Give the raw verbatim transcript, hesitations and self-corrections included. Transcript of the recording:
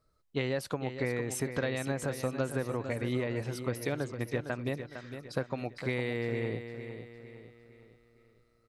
Y ellas como que sí traían esas ondas de brujería y esas cuestiones, mi tía también. O sea, como que